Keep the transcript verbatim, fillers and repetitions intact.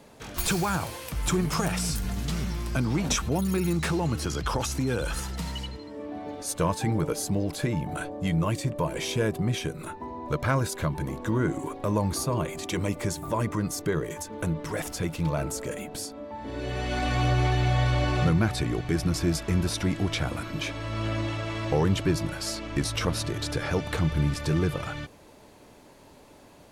To wow, to impress, and reach one million kilometers across the Earth. Starting with a small team, united by a shared mission, the Palace Company grew alongside Jamaica's vibrant spirit and breathtaking landscapes. No matter your business's industry or challenge, Orange Business is trusted to help companies deliver